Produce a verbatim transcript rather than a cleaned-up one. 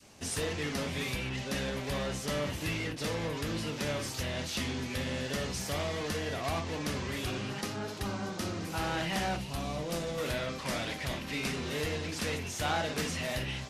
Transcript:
Sandy Ravine, there was a Theodore Roosevelt statue made of solid aquamarine. I have hollowed out quite a comfy living space inside of his head.